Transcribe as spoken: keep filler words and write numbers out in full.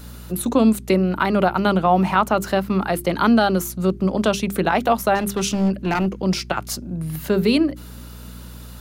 in Zukunft den einen oder anderen Raum härter treffen als den anderen. Es wird ein Unterschied vielleicht auch sein zwischen Land und Stadt. Für wen